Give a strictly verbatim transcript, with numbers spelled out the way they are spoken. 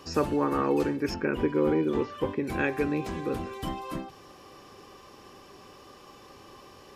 sub one hour in this category. That was fucking agony, but